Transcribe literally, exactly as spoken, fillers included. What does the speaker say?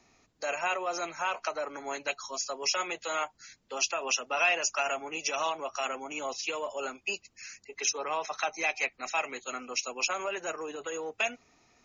در هر وزن هر قدر نماینده که خواسته باشه میتونه داشته باشه، بغیر از قهرمانی جهان و قهرمانی آسیا و المپیک که کشورها فقط یک یک نفر میتونن داشته باشن. ولی در رویدادهای اوپن